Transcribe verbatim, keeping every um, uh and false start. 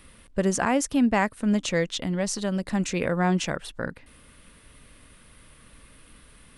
But his eyes came back from the church and rested on the country around Sharpsburg.